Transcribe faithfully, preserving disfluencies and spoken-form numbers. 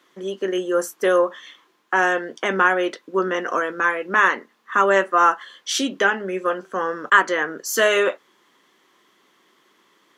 legally you're still um, a married woman or a married man. However, she done move on from Adam. So